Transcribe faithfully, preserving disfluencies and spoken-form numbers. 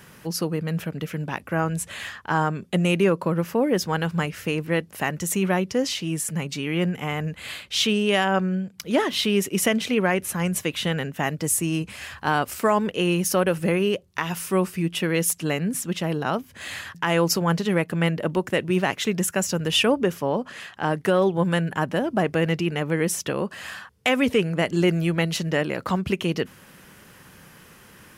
also women from different backgrounds. Um, Nnedi Okorafor is one of my favorite fantasy writers. She's Nigerian, and she, um, yeah, she's essentially writes science fiction and fantasy uh, from a sort of very Afrofuturist lens, which I love. I also wanted to recommend a book that we've actually discussed on the show before, uh, Girl, Woman, Other by Bernardine Evaristo. Everything that, Lynn, you mentioned earlier, complicated